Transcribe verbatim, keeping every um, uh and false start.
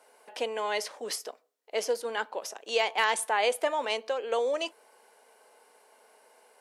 que no es justo. Eso es una cosa. Y hasta este momento lo único